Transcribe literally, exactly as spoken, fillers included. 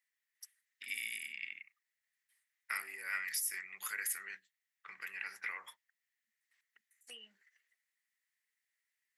y había este, mujeres también, compañeras de trabajo. Sí.